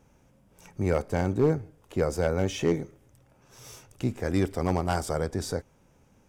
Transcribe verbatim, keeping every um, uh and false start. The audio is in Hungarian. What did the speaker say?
Mi a teendő? Ki az ellenség? Ki kell írtanom a názáretisek